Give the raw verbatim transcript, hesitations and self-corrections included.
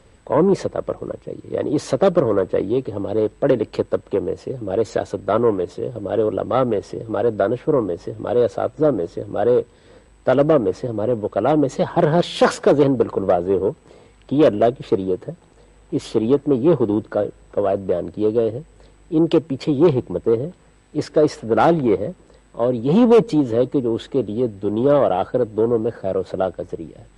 कौमी सतह पर होना चाहिए, यानी इस सतह पर होना चाहिए कि हमारे पढ़े लिखे तबके में से, हमारे सियासतदानों में से, हमारे उलमा में से, हमारे दानश्वरों में से, हमारे असातिज़ा में से, हमारे तलबा में से, हमारे वकला में से हर हर शख्स का जहन बिल्कुल वाज़ेह हो कि ये अल्लाह की शरीयत है, इस शरीयत में ये हुदूद का कवायद बयान किए गए हैं, इनके पीछे ये हिकमतें हैं, इसका इस्तदलाल ये है, और यही वो चीज़ है कि जो उसके लिए दुनिया और आखिरत दोनों में खैर व सलाह का जरिया है।